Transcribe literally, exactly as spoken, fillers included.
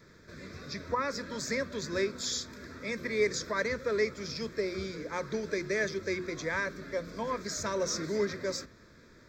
de quase duzentos leitos, entre eles quarenta leitos de U T I adulta e dez de U T I pediátrica, nove salas cirúrgicas.